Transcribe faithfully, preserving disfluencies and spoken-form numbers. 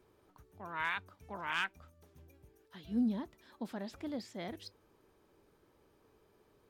Crac, crac. Allunya't o faràs que les serps